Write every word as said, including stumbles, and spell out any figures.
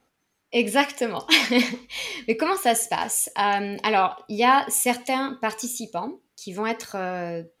Exactement. Mais comment ça se passe? Hem, alors, il y a certains participants qui vont être, heu,